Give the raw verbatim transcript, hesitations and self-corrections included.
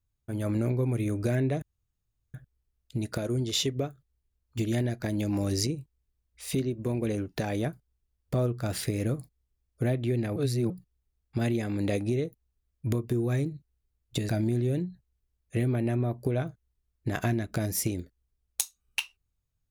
munonga omuri Uganda ni Karungi Shiba, Juliana Kanyomozi, Philip Bongole Lutaya, Paul Kafero, Radio na Uzi, Mariam Ndagire, Bobby Wine, Jose Chameleon, Rema Namakula na Anna Kansiime.